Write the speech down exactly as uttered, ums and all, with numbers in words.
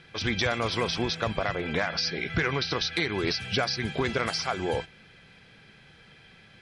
Los villanos los buscan para vengarse, pero nuestros héroes ya se encuentran a salvo.